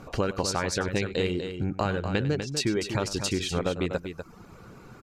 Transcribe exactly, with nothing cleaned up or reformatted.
political science and everything, a, an amendment to a constitution, whether that be the